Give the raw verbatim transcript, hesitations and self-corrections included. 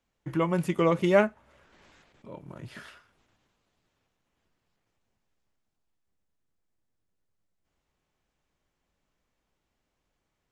diploma en psicología. Oh my.